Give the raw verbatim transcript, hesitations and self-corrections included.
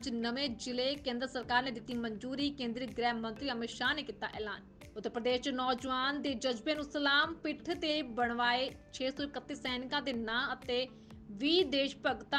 ਨਵੇਂ ਜ਼ਿਲ੍ਹੇ ਕੇਂਦਰ ਸਰਕਾਰ ਨੇ ਦਿੱਤੀ ਮਨਜ਼ੂਰੀ। ਕੇਂਦਰੀ ਗ੍ਰਹਿ ਮੰਤਰੀ ਅਮਿਤ ਸ਼ਾਹ ਨੇ ਕੀਤਾ ਐਲਾਨ। उत्तर प्रदेश नौजवान के जज्बे नूं सलाम। पिठ ते बनवाए छे सौ इकत्ती सैनिकों के नां अते बीस देश भगतां